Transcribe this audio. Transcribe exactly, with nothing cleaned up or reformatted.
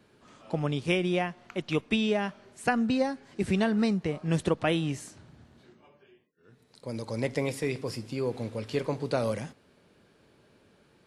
como Nigeria, Etiopía, Zambia y finalmente nuestro país. Cuando conecten este dispositivo con cualquier computadora,